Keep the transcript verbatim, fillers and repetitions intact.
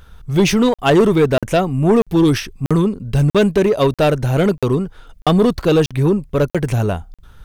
विष्णू आयुर्वेदाचा मूळ पुरुष म्हणून धन्वन्तरी अवतार धारण करून अमृत कलश घेऊन प्रकट झाला.